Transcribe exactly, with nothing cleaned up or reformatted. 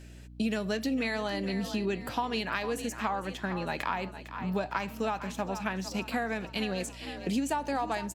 you know, lived in Maryland, and he would call me, and I was his power of attorney. Like I, I flew out there several times to take care of him anyways, but he was out there all by himself.